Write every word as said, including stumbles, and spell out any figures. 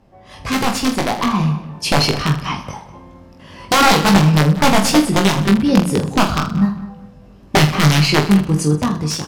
他对妻子的爱却是慷慨的。有哪个男人会在妻子的两根辫子护航呢？那看来是微不足道的小